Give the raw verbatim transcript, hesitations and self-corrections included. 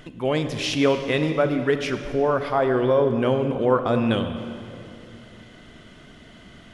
Going to shield anybody, rich or poor, high or low, known or unknown.